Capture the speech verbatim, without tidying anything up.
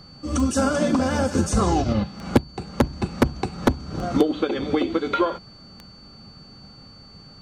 Time after time. Most of them wait for the drop.